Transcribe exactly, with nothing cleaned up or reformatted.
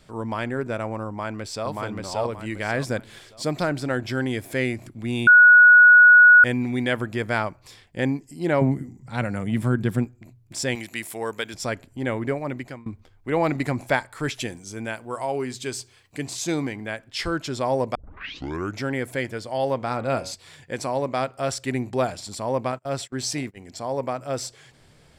A reminder that I want to remind myself remind and myself, all of you guys that sometimes in our journey of faith, we and we never give out. And, you know, I don't know, you've heard different sayings before, but it's like, you know, we don't want to become, we don't want to become fat Christians, and that we're always just consuming. That church is all about, our journey of faith is all about us. It's all about us getting blessed. It's all about us receiving. It's all about us